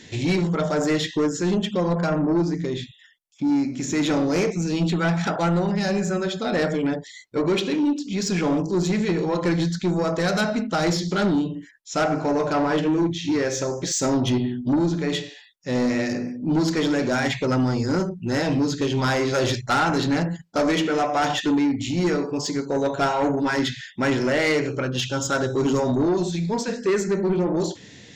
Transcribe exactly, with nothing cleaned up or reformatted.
vivo para fazer as coisas. Se a gente colocar músicas que, que sejam lentas, a gente vai acabar não realizando as tarefas, né? Eu gostei muito disso, João. Inclusive, eu acredito que vou até adaptar isso para mim, sabe? Colocar mais no meu dia essa opção de músicas, é, músicas legais pela manhã, né? Músicas mais agitadas, né? Talvez pela parte do meio-dia eu consiga colocar algo mais, mais leve para descansar depois do almoço, e com certeza depois do almoço